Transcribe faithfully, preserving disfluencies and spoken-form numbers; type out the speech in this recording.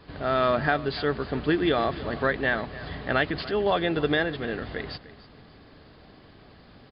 uh, have the server completely off, like right now, and I could still log into the management interface.